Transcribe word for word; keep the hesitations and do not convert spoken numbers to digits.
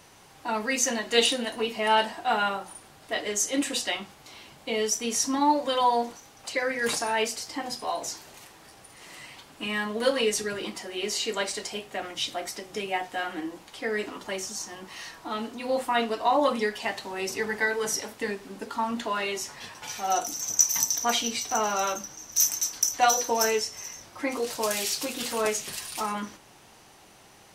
A recent addition that we've had uh, that is interesting is these small little terrier-sized tennis balls. And Lily is really into these. She likes to take them and she likes to dig at them and carry them places. And um, you will find with all of your cat toys, regardless if they're the Kong toys, uh, plushy uh, Bell toys, Crinkle toys, Squeaky toys, um,